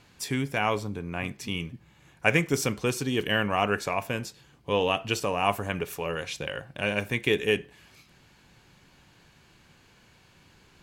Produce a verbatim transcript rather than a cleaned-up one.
two thousand nineteen. I think the simplicity of Aaron Roderick's offense will allow, just allow for him to flourish there. I, I think it, it